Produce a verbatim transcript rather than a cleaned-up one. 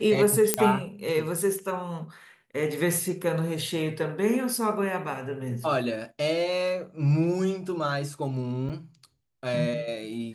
E É vocês complicado. têm, eh, vocês estão, eh, diversificando o recheio também ou só a goiabada mesmo? Olha, é muito mais comum. Hum.